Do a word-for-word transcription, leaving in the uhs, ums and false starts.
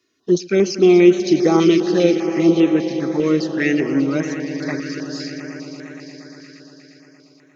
His first marriage to Donna Cook ended with a divorce granted in West Texas.